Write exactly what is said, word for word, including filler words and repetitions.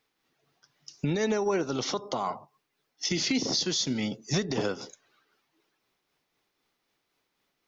Nnan awal d lfeṭṭa, tif-it tsusmi, d ddheb.